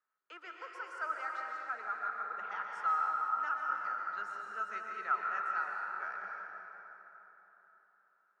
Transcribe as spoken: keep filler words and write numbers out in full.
If it looks like somebody actually is cutting off their foot with a hacksaw, not for him. Just doesn't, you know, that's not good.